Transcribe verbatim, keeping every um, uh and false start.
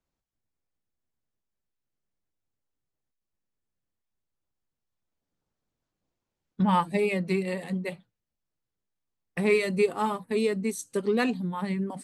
ما هي دي, دي هي دي اه هي دي استغلالها. ما هي